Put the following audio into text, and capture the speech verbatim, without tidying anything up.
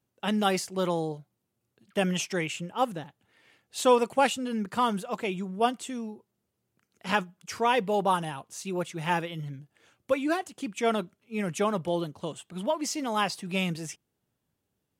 a nice little demonstration of that. So the question then becomes, okay, you want to have try Boban out, see what you have in him, but you have to keep Jonah, you know, Jonah Bolden close, because what we've seen in the last two games is